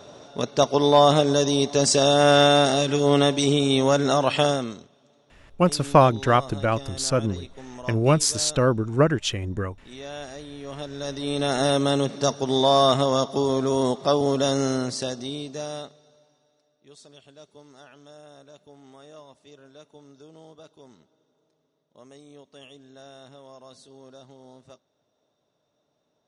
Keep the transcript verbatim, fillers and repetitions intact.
واتقوا الله الذي تساءلون به والأرحام. Once a fog dropped about them suddenly, and once the starboard rudder chain broke. يا أيها الذين آمنوا اتقوا الله وقولوا قولا سديدا يصلح لكم أعمالكم ويغفر لكم ذنوبكم ومن يطع الله ورسوله فقد